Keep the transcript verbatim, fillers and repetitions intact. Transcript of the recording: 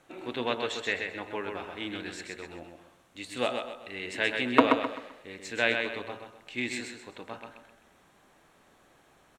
言葉として残ればいいのですけども、実は、えー、最近では、えー、辛いことと傷つく言葉、